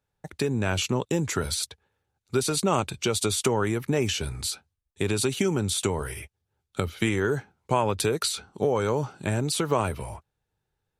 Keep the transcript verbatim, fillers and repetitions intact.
act in national interest. This is not just a story of nations. It is a human story of fear, politics, oil, and survival.